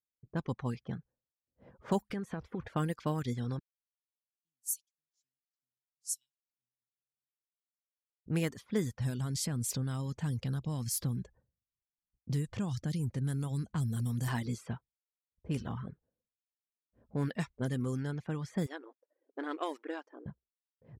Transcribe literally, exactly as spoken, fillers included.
Titta på pojken. Chocken satt fortfarande kvar i honom. Med flit höll han känslorna och tankarna på avstånd. Du pratar inte med någon annan om det här, Lisa, tillade han. Hon öppnade munnen för att säga något, men han avbröt henne.